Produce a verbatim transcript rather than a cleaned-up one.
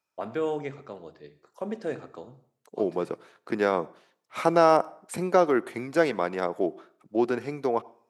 완벽에 가까운 것 같아. 그 컴퓨터에 가까운 것 어, 같아. 맞아. 그냥 하나 생각을 굉장히 많이 하고 모든 행동을